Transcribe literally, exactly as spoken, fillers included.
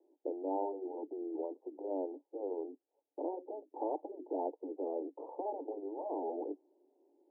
and now we will be once again soon. But I think property taxes are incredibly low.